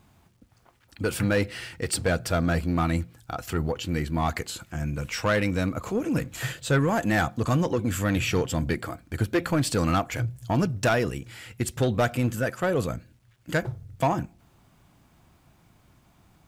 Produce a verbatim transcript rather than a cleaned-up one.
But for me, it's about uh, making money uh, through watching these markets and uh, trading them accordingly. So right now, look, I'm not looking for any shorts on Bitcoin because Bitcoin's still in an uptrend. On the daily, it's pulled back into that cradle zone. Okay, fine.